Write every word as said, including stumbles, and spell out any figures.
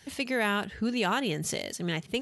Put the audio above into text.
figure out who the audience is. I mean, I think